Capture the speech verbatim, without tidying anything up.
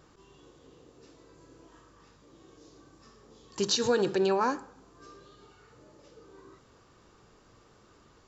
ты чего не поняла